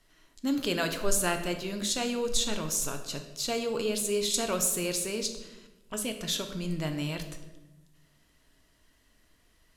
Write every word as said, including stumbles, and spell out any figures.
Nem kéne, hogy hozzátegyünk se jót, se rosszat, se, se jó érzést, se rossz érzést, azért a sok mindenért.